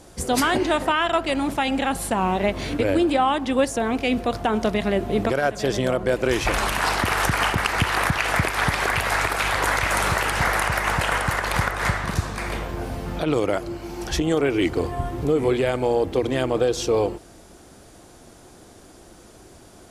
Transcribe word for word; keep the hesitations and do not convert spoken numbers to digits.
Mangia faro che non fa ingrassare. Beh. E quindi oggi questo è anche importante per le importante Grazie per le signora donne. Beatrice. Allora, signor Enrico, noi vogliamo, torniamo adesso